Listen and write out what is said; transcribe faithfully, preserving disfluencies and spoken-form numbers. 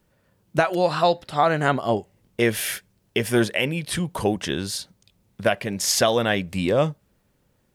that will help Tottenham out. If if there's any two coaches that can sell an idea